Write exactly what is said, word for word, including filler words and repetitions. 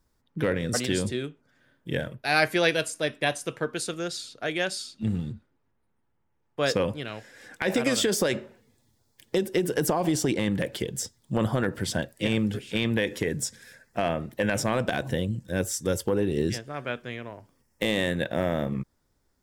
Guardians, Guardians two. two. Yeah. And I feel like that's like that's the purpose of this, I guess. Mm-hmm. But so, you know, I think I it's know. just like it's it's it's obviously aimed at kids, one hundred percent aimed yeah, sure. aimed at kids, um, and that's not a bad thing. That's that's what it is. Yeah, it's not a bad thing at all. And um,